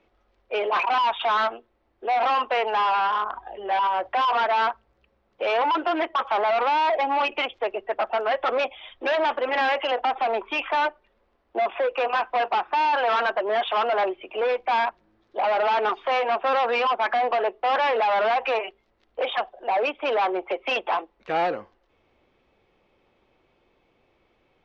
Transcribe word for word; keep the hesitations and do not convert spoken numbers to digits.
eh, las rayan, le rompen la, la cámara, eh, un montón de cosas. La verdad es muy triste que esté pasando esto. A mí no es la primera vez que le pasa a mis hijas, no sé qué más puede pasar, le van a terminar llevando la bicicleta, la verdad no sé. Nosotros vivimos acá en Colectora y la verdad que ellas la bici la necesitan. Claro.